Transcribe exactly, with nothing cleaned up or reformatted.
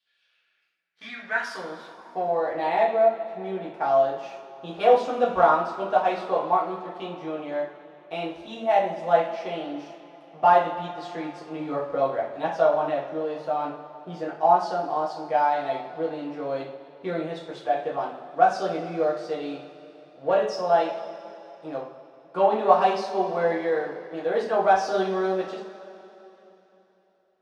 He wrestled for Niagara Community College. He hails from the Bronx, went to high school at Martin Luther King Junior, and he had his life changed by the Beat the Streets New York program. And that's why I wanted to have Julius on. He's an awesome, awesome guy, and I really enjoyed hearing his perspective on wrestling in New York City, what it's like, you know, going to a high school where you're, you know, there is no wrestling room. It's just